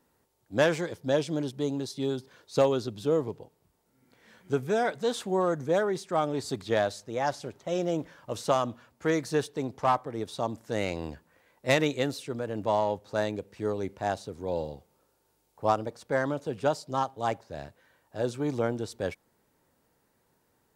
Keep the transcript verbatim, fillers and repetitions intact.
Measure, if measurement is being misused, so is observable. The ver this word very strongly suggests the ascertaining of some pre-existing property of something. Any instrument involved playing a purely passive role. Quantum experiments are just not like that, as we learned especially.